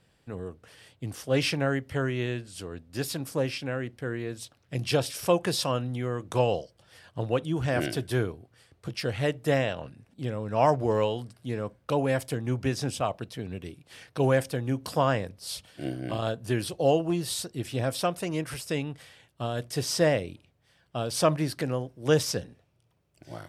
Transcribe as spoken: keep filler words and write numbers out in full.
or inflationary periods or disinflationary periods, and just focus on your goal, on what you have mm. to do. Put your head down. You know, in our world, you know, go after new business opportunity, go after new clients. Mm-hmm. Uh, there's always, if you have something interesting uh, to say, uh, somebody's going to listen. Wow.